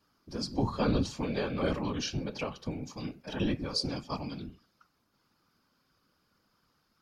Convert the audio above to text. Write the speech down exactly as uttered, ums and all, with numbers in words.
Das Buch handelt von der neurologischen Betrachtung von religiösen Erfahrungen.